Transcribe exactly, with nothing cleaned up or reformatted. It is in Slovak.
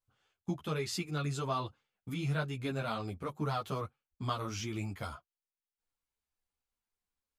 ku ktorej signalizoval výhrady generálny prokurátor Maroš Žilinka.